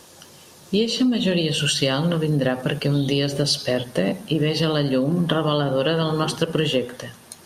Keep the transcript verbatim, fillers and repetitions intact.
I eixa majoria social no vindrà perquè un dia es desperte i veja la llum reveladora del nostre projecte.